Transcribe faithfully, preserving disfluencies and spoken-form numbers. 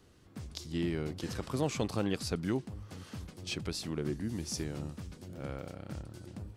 qui est, euh, qui est très présent. Je suis en train de lire sa bio. Je sais pas si vous l'avez lu, mais c'est euh, euh,